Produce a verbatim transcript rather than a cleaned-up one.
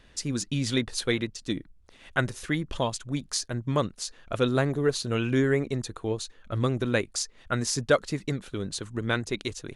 he was easily persuaded to do, and the three passed weeks and months of a languorous and alluring intercourse among the lakes and the seductive influence of romantic Italy.